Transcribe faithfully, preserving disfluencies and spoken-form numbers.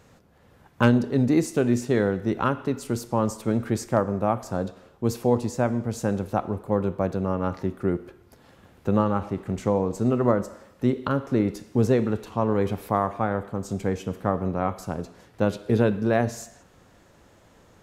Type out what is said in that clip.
And in these studies here, the athlete's response to increased carbon dioxide was forty-seven percent of that recorded by the non-athlete group, the non-athlete controls. In other words, the athlete was able to tolerate a far higher concentration of carbon dioxide, that it had less